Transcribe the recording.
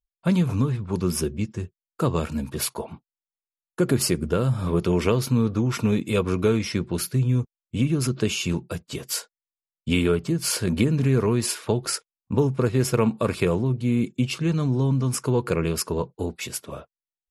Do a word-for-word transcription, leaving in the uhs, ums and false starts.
они вновь будут забиты коварным песком. Как и всегда, в эту ужасную, душную и обжигающую пустыню ее затащил отец. Ее отец, Генри Ройс Фокс, был профессором археологии и членом Лондонского королевского общества.